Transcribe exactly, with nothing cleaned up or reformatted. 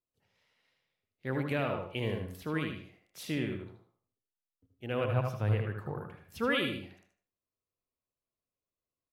Here we go in three, two. You know, it helps if I hit record. Three,